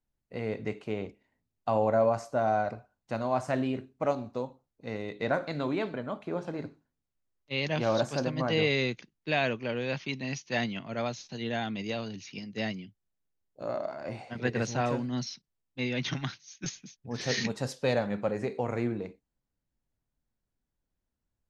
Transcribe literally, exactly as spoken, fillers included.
eh, de que ahora va a estar, ya no va a salir pronto. Eh, era en noviembre, ¿no? Que iba a salir. Era Y f- ahora sale en mayo. supuestamente, claro, claro, era a fin de este año, ahora va a salir a mediados del siguiente año. Ay, Han e- es retrasado mucha, unos medio año más. mucha, mucha espera, me parece horrible.